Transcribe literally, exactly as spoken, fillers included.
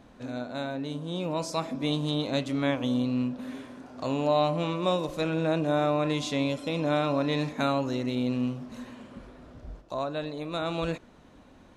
آله وصحبه أجمعين. اللهم اغفر لنا ولشيخنا وللحاضرين. قال الإمام